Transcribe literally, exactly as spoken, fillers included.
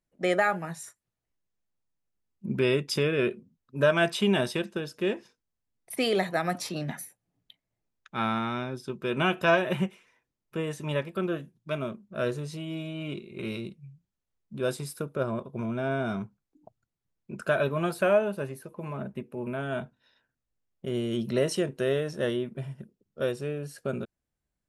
de damas. Ve, chévere. Dama china, ¿cierto? ¿Es que es? Sí, las damas chinas. Ah, súper. No, acá, pues mira que cuando, bueno, a veces sí, eh, yo asisto pues, a como una, ca- algunos sábados asisto como a tipo una eh, iglesia, entonces ahí a veces cuando